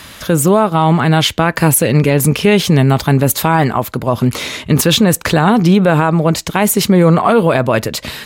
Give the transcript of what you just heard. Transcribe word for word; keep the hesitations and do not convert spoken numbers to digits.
Tresorraum einer Sparkasse in Gelsenkirchen in Nordrhein-Westfalen aufgebrochen. Inzwischen ist klar, Diebe haben rund dreißig Millionen Euro erbeutet.